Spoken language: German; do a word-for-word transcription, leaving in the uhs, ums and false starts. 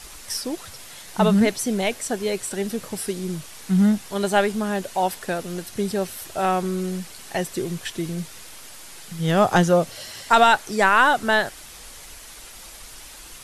gesucht, aber mhm. Pepsi Max hat ja extrem viel Koffein. Mhm. Und das habe ich mal halt aufgehört und jetzt bin ich auf ähm, Eistee umgestiegen. Ja, also... Aber ja, mein,